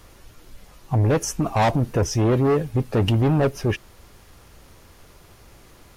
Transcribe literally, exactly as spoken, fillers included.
Am letzten Abend der Serie wird der Gewinner zwischen